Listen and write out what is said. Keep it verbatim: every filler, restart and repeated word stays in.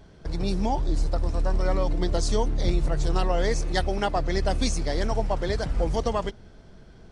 Aquí mismo se está constatando ya la documentación e infraccionarlo a la vez, ya con una papeleta física, ya no con papeleta, con fotopapeleta.